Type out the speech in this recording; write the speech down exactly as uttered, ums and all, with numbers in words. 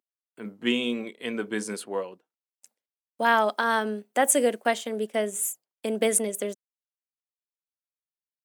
being in the business world? Wow, um, that's a good question because in business, there's